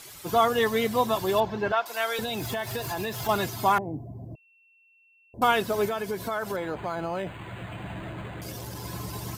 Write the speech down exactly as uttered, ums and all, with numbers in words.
It was already a rebuild, but we opened it up and everything, checked it, and this one is fine. Fine, so we got a good carburetor finally.